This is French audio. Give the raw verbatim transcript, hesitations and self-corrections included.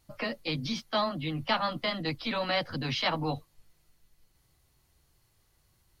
est distant d'une quarantaine de kilomètres de Cherbourg.